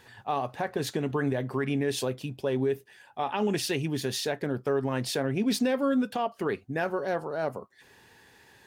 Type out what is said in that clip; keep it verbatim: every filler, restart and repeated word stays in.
Uh, Pekka's going to bring that grittiness like he played with. Uh, I want to say he was a second or third line center. He was never in the top three. Never, ever, ever.